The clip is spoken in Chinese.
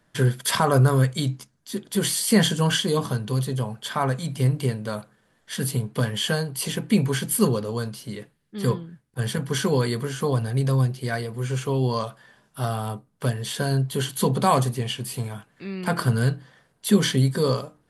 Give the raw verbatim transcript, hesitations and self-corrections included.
只差了那么一，就就现实中是有很多这种差了一点点的事情，本身其实并不是自我的问题，就嗯本身不是我，也不是说我能力的问题啊，也不是说我呃本身就是做不到这件事情啊，它可嗯能就是一个。